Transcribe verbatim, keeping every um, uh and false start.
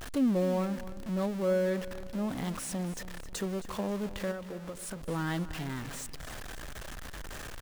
Nothing more, no word, no accent to recall the terrible but sublime past.